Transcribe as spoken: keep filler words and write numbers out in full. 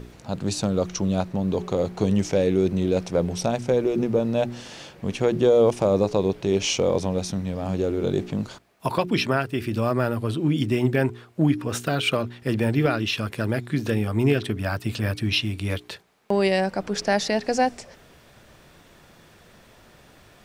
hát viszonylag csúnyát mondok, könnyű fejlődni, illetve muszáj fejlődni benne, úgyhogy a feladat adott, és azon leszünk nyilván, hogy előre lépjünk. A Kapus Mátéfi Dalmának az új idényben új posztársal, egyben riválissal kell megküzdeni a minél több játék lehetőségért. Új kapustárs érkezett.